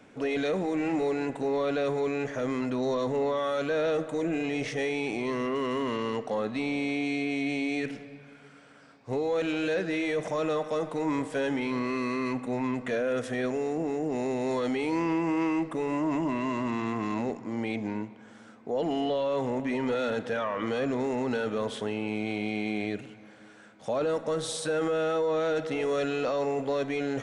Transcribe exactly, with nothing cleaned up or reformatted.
له الملك وله الحمد وهو على كل شيء قدير هو الذي خلقكم فمنكم كافر ومنكم مؤمن والله بما تعملون بصير خلق السماوات والأرض بالحق